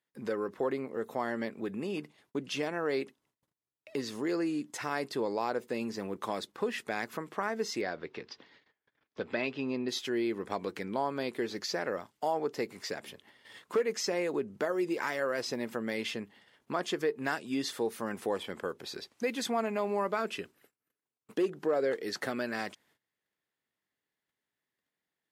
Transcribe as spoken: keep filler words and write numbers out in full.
the reporting requirement would need would generate is really tied to a lot of things and would cause pushback from privacy advocates. The banking industry, Republican lawmakers, et cetera, all would take exception. Critics say it would bury the I R S in information, much of it not useful for enforcement purposes. They just want to know more about you. Big Brother is coming at you.